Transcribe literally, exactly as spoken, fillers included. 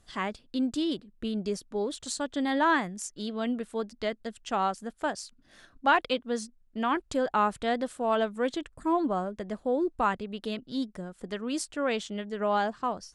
had indeed been disposed to such an alliance even before the death of Charles the First. But it was not till after the fall of Richard Cromwell that the whole party became eager for the restoration of the royal house.